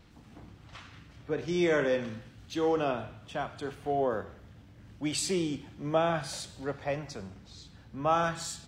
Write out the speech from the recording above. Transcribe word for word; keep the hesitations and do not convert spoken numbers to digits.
But here in Jonah chapter four, we see mass repentance, mass